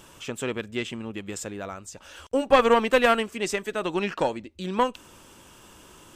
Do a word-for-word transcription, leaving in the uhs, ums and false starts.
ascensore per dieci minuti e vi è salita l'ansia. Un povero uomo italiano infine si è infettato con il Covid. Il monkey